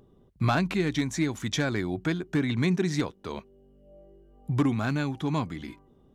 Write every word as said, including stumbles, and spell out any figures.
ma anche agenzia ufficiale Opel per il Mendrisiotto. Brumana Automobili,